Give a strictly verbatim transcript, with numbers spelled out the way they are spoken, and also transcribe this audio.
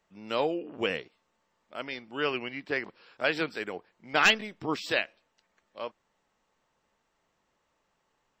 No way. I mean, really, when you take, I shouldn't say no, ninety percent of